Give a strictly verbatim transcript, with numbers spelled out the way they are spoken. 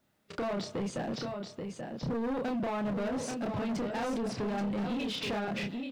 God, they said, God, they said, Paul and Barnabas appointed elders for them in each church,